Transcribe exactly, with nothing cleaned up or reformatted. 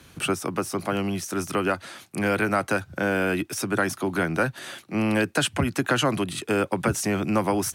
przez obecną panią minister zdrowia Renatę Sobierańską-Grendę. Też polityka rządu. Obecnie nowa ustawa